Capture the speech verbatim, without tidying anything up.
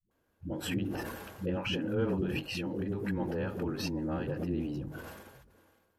Ensuite, elle enchaîne œuvres de fiction et documentaires pour le cinéma et la télévision.